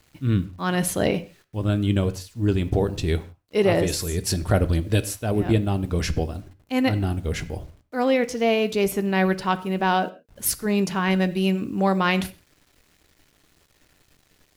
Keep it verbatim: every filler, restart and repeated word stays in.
Mm. Honestly. Well, then you know it's really important to you. It Obviously, is. Obviously, it's incredibly. That's that would yeah. be a non-negotiable then. And a non-negotiable. Earlier today, Jason and I were talking about screen time and being more mindful.